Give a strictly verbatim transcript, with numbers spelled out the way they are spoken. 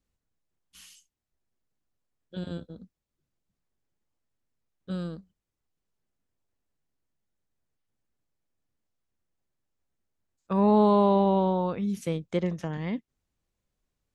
うん、うん、おー、いい線いってるんじゃない？